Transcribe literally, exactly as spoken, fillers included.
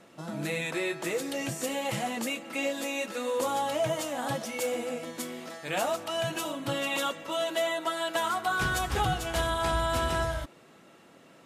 मेरे दिल से है निकली दुआएं आज ये, रब नू मैं अपने